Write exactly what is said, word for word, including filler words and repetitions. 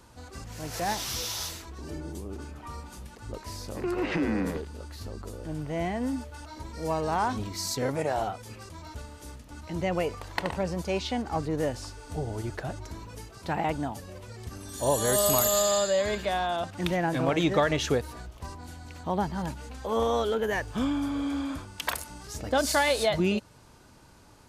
Like that. Ooh, looks so good. Looks so good. And then, voila. And you serve it up. And then, wait, for presentation, I'll do this. Oh, you cut? Diagonal. Oh, very oh, smart. Oh, there we go. And then I'll And what do you this. garnish with? Hold on, hold on. Oh, look at that. It's like Don't try it yet. Sweet